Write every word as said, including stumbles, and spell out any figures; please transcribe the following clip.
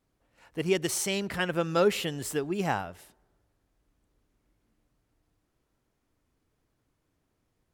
that he had the same kind of emotions that we have.